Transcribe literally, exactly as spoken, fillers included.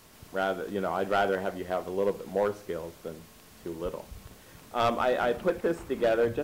Rather, you know, I'd rather have you have a little bit more skills than too little. Um, I, I put this together just